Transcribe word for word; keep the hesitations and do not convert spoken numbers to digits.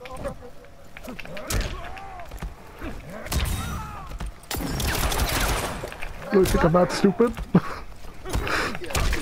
You think I'm that stupid?